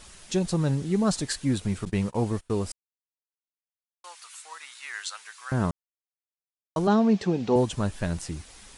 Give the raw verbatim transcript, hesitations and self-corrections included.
Gentlemen, you must excuse me for being over-philosophical. Forty years underground. Allow me to indulge my fancy.